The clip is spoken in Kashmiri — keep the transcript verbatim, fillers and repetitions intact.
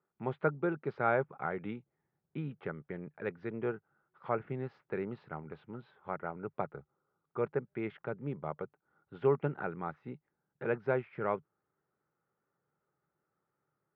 مستقبل کسایف I D E champion Alexander خالفینس ترٛیٚیمِس rounds منٛز ہراونہٕ پتہٕ کٔر تٔمۍ پیش قدمی باپتھ زولٹن الماسی، الیگزای شِروو